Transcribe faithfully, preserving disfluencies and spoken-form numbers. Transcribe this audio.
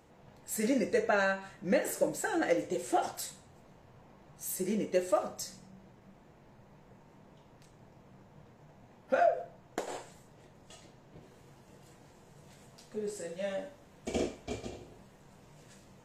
Céline n'était pas mince comme ça, hein, elle était forte. Céline était forte. Hein? Que le Seigneur